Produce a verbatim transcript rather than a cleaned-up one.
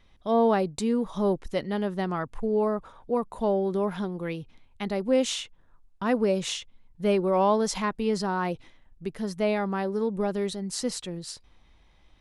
Oh, I do hope that none of them are poor or cold or hungry, and I wish, I wish, they were all as happy as I, because they are my little brothers and sisters."